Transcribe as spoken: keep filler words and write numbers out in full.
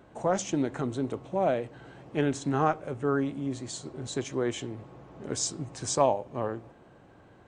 question that comes into play, and it's not a very easy situation to solve. Or